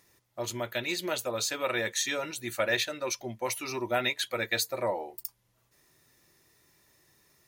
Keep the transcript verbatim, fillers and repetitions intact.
Els mecanismes de les seves reaccions difereixen dels compostos orgànics per aquesta raó.